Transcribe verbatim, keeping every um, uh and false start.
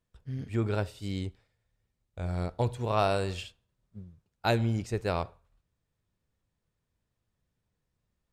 Mmh. biographie, euh, entourage, amis, et cetera.